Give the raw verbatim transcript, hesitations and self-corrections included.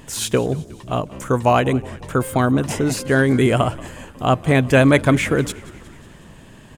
still uh, providing performances during the uh, uh, pandemic. I'm sure it's